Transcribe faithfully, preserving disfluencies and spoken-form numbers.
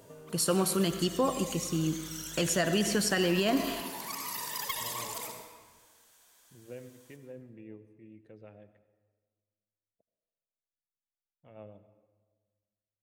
que somos un equipo y que si el servicio sale bien. كيف ذنبي وفي كذا هيك. آه.